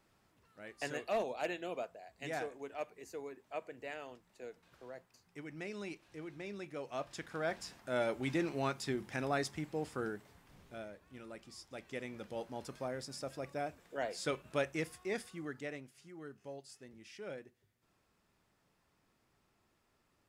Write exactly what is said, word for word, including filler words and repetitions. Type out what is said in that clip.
Right. And so, then, oh, I didn't know about that. And yeah. so it would up, so it would up and down to correct. It would mainly, it would mainly go up to correct. Uh, we didn't want to penalize people for, uh, you know, like you, like getting the bolt multipliers and stuff like that. Right. So, but if if you were getting fewer bolts than you should,